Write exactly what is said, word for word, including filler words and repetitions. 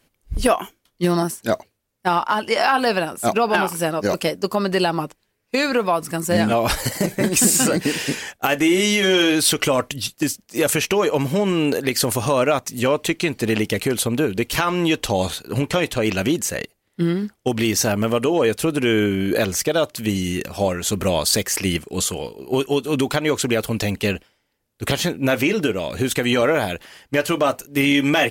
Ja. Jonas? Ja. Ja, alla all är överens. Ja. Robban ja. måste säga något. Ja. Okej, då kommer dilemmat. Hur och vad ska han säga? Ja, ja, det är ju såklart, jag förstår ju, om hon liksom får höra att jag tycker inte det är lika kul som du. Det kan ju ta, hon kan ju ta illa vid sig. Mm. Och bli så här, men vadå, jag trodde du älskade att vi har så bra sexliv och så. Och, och, och då kan det ju också bli att hon tänker, då kanske, när vill du då? Hur ska vi göra det här? Men jag tror bara att det är ju märkligt